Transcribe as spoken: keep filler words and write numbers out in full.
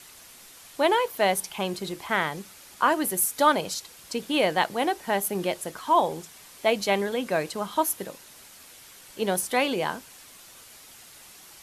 When I first came to Japan, I was astonished to hear that when a person gets a cold, they generally go to a hospital. In Australia,